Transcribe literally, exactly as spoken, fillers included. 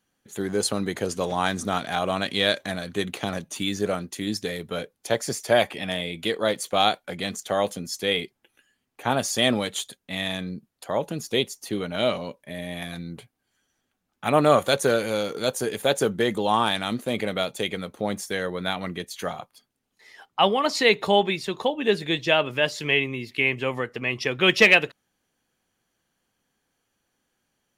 through this one because the line's not out on it yet, and I did kind of tease it on Tuesday, but Texas Tech in a get-right spot against Tarleton State, kind of sandwiched, and Tarleton State's two and oh, and I don't know if that's a uh, that's a if that's a big line. I'm thinking about taking the points there when that one gets dropped. I want to say Colby. So Colby does a good job of estimating these games over at the main show. Go check out the